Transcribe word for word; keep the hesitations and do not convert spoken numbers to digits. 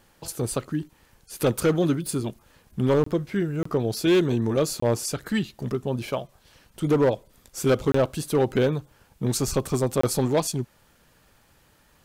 c'est un circuit. C'est un très bon début de saison. Nous n'aurions pas pu mieux commencer, mais Imola sera un circuit complètement différent. Tout d'abord, c'est la première piste européenne, donc ça sera très intéressant de voir si nous...